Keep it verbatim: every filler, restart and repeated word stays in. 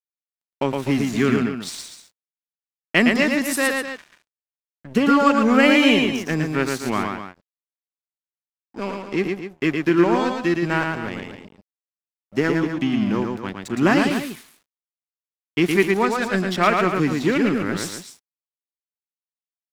of his universe. And David said, the Lord reigns in verse one. No, if, if the Lord did not reign, there would be no point to life. If it wasn't in charge of his universe,